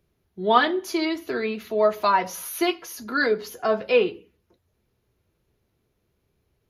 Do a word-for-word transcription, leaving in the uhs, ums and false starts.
One, two, three, four, five, six groups of eight.